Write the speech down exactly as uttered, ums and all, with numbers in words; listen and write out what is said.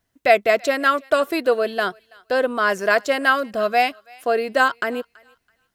पेट्याचें नांव टॉफी दवरलां तर माजराचें नांव धवें, फरिदा आनी